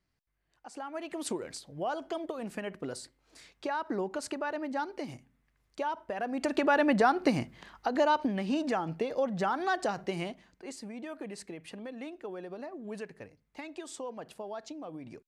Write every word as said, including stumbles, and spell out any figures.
अस्सलाम वालेकुम students, welcome to infinite plus. क्या आप लोकस के बारे में जानते हैं? क्या आप पैरामीटर के बारे में जानते हैं? अगर आप नहीं जानते और जानना चाहते हैं तो इस वीडियो के डिस्क्रिप्शन में लिंक अवेलेबल है, विजिट करें। Thank you so much for watching my video.